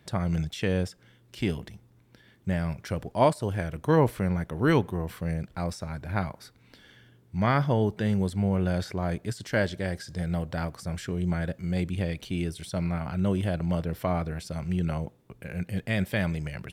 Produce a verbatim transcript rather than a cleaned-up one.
time in the chest, killed him. Now, Trouble also had a girlfriend, like a real girlfriend, outside the house. My whole thing was more or less like, it's a tragic accident, no doubt, because I'm sure he might have maybe had kids or something. I know he had a mother, father, or something, you know, and, and family members.